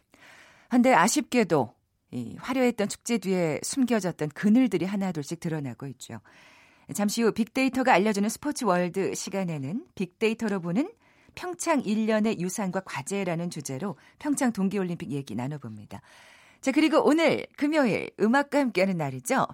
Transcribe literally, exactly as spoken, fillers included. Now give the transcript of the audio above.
그런데 아쉽게도 이 화려했던 축제 뒤에 숨겨졌던 그늘들이 하나둘씩 드러나고 있죠. 잠시 후 빅데이터가 알려주는 스포츠 월드 시간에는 빅데이터로 보는 평창 일련의 유산과 과제라는 주제로 평창 동계올림픽 얘기 나눠봅니다. 자, 그리고 오늘 금요일 음악과 함께하는 날이죠.